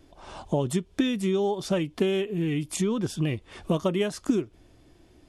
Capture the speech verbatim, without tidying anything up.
じゅっページを割いて一応ですね分かりやすく